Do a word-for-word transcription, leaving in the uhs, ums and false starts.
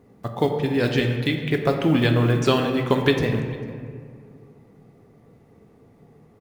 Una coppia di agenti che pattugliano le zone di competenza.